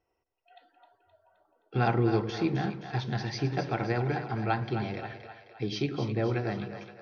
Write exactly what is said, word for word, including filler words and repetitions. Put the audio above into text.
La rodoxina es necessita per veure en blanc i negre, així com veure de nit.